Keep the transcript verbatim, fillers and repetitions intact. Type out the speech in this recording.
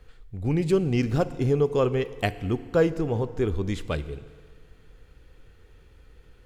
গুণীজন নির্ঘাত এহেন কর্মে এক লুক্কায়িত মহত্বের হদিশ পাইবেন।